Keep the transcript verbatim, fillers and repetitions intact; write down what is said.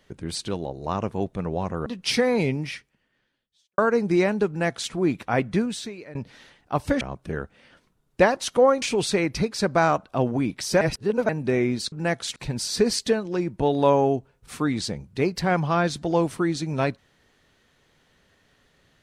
but there's still a lot of open water to change starting the end of next week. I do see an official out there. That's going to say it takes about a week, seven days next, consistently below freezing. Daytime highs below freezing, night.